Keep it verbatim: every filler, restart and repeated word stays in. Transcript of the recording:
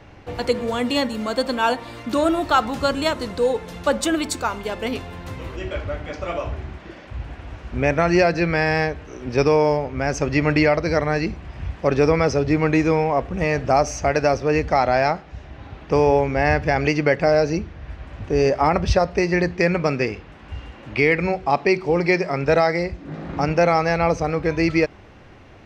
ਅਤੇ ਗੁਆਂਢੀਆਂ ਦੀ ਮਦਦ ਨਾਲ ਦੋ ਨੂੰ ਕਾਬੂ ਕਰ ਲਿਆ ਤੇ ਦੋ ਭੱਜਣ ਵਿੱਚ ਕਾਮਯਾਬ ਰਹੇ। ਕਿਸ ਤਰ੍ਹਾਂ ਬਾਬੂ ਮੇਰੇ ਨਾਲ ਜੀ ਅੱਜ ਮੈਂ ਜਦੋਂ ਮੈਂ ਸਬਜ਼ੀ ਮੰਡੀ ਆੜਤ ਕਰਨਾ ਜੀ और जो मैं सब्जी मंडी तो अपने दस साढ़े दस बजे घर आया तो मैं फैमिली च बैठा होया सी ते अणपछाते जिहड़े तीन बंदे गेट नूं आपे ही खोल के अंदर आ गए। अंदर आने नाल सानूं कहंदे भी